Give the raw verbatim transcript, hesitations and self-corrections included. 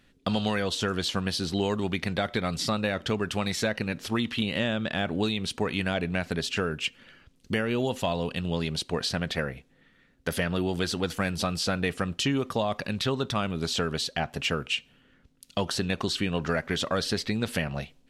A memorial service for Missus Lord will be conducted on Sunday, October twenty-second at three p.m. at Williamsport United Methodist Church. Burial will follow in Williamsport Cemetery. The family will visit with friends on Sunday from two o'clock until the time of the service at the church. Oaks and Nichols Funeral Directors are assisting the family